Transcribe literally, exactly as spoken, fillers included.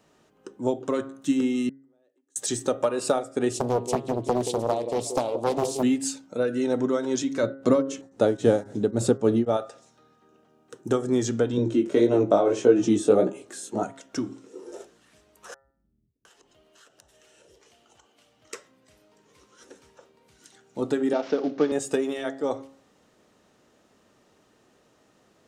oproti tři sta padesát, který jsem byl předtím, který se vrátil, stál vodu víc, raději nebudu ani říkat proč, takže jdeme se podívat dovnitř bedínky Canon PowerShot G sedm X Mark dva. Otevírá se úplně stejně jako